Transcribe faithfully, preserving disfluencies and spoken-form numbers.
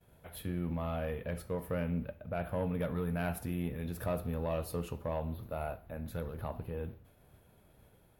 to my ex-girlfriend back home, and it got really nasty, and it just caused me a lot of social problems with that, and just got really complicated.